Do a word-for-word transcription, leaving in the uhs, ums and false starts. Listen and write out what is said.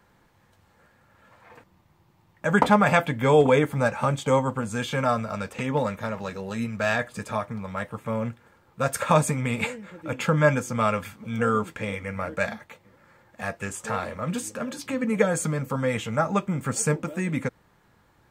Every time I have to go away from that hunched over position on, on the table and kind of like lean back to talking to the microphone, that's causing me a tremendous amount of nerve pain in my back at this time. I'm just I'm just giving you guys some information, not looking for sympathy, because